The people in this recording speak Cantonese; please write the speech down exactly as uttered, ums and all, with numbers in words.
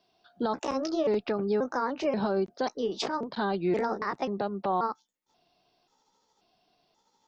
落緊雨仲要趕住去鰂魚涌下雨樓打乒乓波